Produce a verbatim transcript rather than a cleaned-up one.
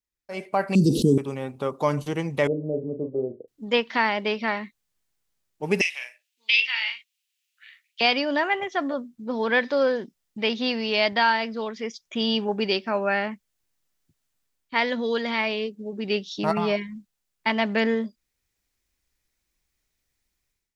एक पार्ट नहीं देखी होगी तूने, the Conjuring devil made me to do it. देखा है देखा है। वो भी देखा है। देखा है। कह रही हूँ ना मैंने सब हॉरर तो देखी हुई है। द एक्सोर्सिस्ट थी वो भी देखा हुआ है। हेल होल है एक वो भी देखी हुई हाँ है। एनाबेल।